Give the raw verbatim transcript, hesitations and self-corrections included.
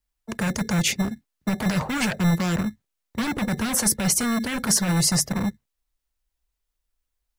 Это точно. Но куда хуже Анвара. Он попытался спасти не только свою сестру.